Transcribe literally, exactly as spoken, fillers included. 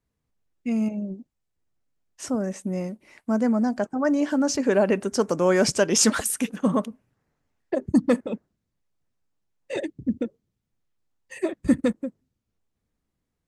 ええ、そうですね。まあでもなんかたまに話振られるとちょっと動揺したりしますけど。